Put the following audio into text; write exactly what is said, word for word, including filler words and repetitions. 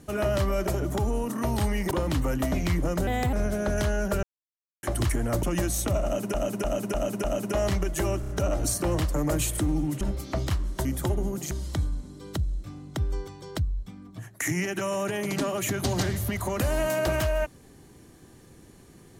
لبده پر رو میگم ولی همه تو که نبتای سر در در در دردم به جاد دستات همش تو بی تو کیه داره این عاشق و حیف میکنه